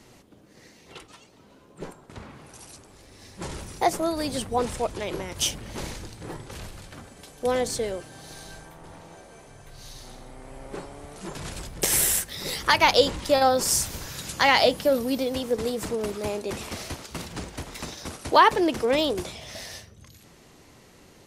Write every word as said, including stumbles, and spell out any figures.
That's literally just one Fortnite match. One or two. I got eight kills. I got eight kills. We didn't even leave when we landed. What happened to green?